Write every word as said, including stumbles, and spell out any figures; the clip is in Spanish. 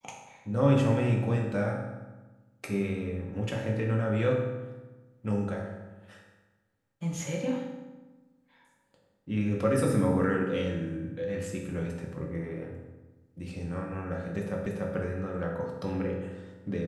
No, y yo me di cuenta que mucha gente no la vio nunca. ¿En serio? Y por eso se me ocurrió el, el- el ciclo este, porque dije, no, no, la gente está, está perdiendo la costumbre